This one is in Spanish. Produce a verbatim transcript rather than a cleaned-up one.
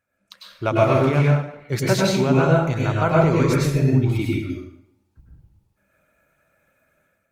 La parroquia está situada en la parte oeste del municipio.